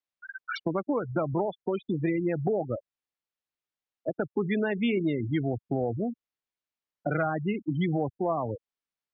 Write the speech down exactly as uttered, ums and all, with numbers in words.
Что такое добро с точки зрения Бога? Это повиновение Его Слову ради Его славы.